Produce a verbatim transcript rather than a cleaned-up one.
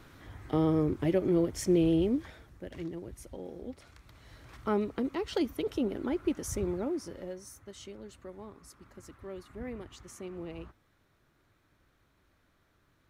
Um, I don't know its name, but I know it's old. Um, I'm actually thinking it might be the same rose as the Schalers Provence because it grows very much the same way